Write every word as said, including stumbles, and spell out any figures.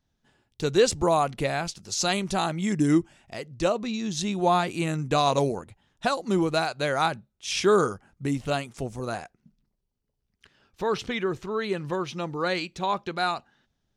to this broadcast at the same time you do at W Z Y N dot org. Help me with that there. I'd sure be thankful for that. First Peter three and verse number eight talked about